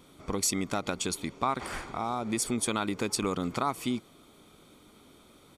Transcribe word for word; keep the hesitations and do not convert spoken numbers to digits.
Proximitatea acestui parc, a disfuncționalităților în trafic,